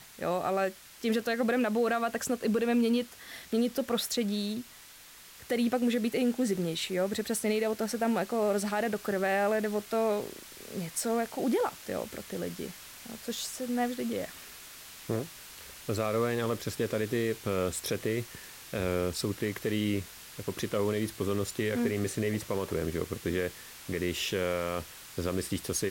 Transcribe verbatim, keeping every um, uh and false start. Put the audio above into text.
Jo, ale tím, že to jako budeme nabourávat, tak snad i budeme měnit, měnit to prostředí, který pak může být i inkluzivnější, jo, protože přesně nejde o to se tam jako rozhádat do krve, ale jde o to něco jako udělat, jo, pro ty lidi, jo, což se nevždy děje. Hmm. Zároveň ale přesně tady ty střety e, jsou ty, který jako přitahují nejvíc pozornosti a kterými si nejvíc pamatujeme, že jo, protože když e, zamyslíš, co si